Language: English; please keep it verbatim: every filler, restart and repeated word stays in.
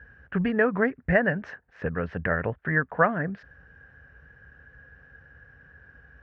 'Twould be no great penance, said Rosa Dartle, for your crimes.